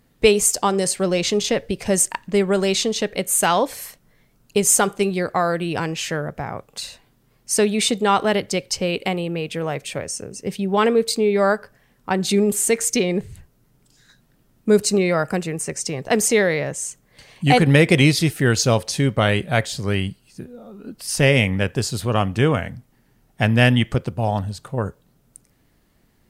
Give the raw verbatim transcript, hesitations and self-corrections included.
based on this relationship because the relationship itself is something you're already unsure about. So you should not let it dictate any major life choices. If you want to move to New York on June sixteenth, move to New York on June sixteenth. I'm serious. You and- could make it easy for yourself too by actually saying that this is what I'm doing. And then you put the ball in his court.